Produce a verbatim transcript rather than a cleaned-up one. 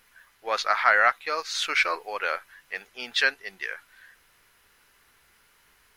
was a hierarchical social order in ancient India.